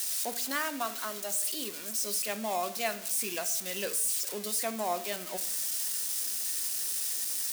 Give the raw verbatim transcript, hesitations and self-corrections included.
Och när man andas in så ska magen fyllas med luft. Och då ska magen och